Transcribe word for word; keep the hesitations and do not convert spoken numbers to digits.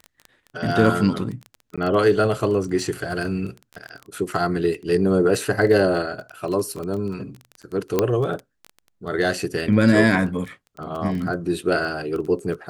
انت إيه رايك في النقطه آه، دي؟ انا رايي ان انا اخلص جيشي فعلا، آه، واشوف هعمل ايه، لان ما يبقاش في حاجه. خلاص ما دام سافرت بره بقى، ما ارجعش تاني، يبقى انا قاعد شكرا. بره. اه، محدش بقى يربطني